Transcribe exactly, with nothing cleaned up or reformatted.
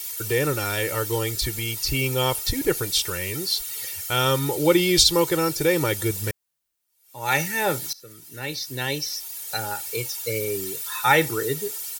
Dan and I are going to be teeing off two different strains. Um, what are you smoking on today, my good man? Oh, I have some nice, nice, uh, it's a hybrid